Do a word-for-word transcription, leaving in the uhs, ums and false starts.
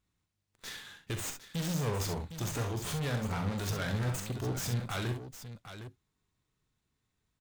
Jetzt ist es aber so, dass der Rupfen ja im Rahmen des Reinheitsgebots in alle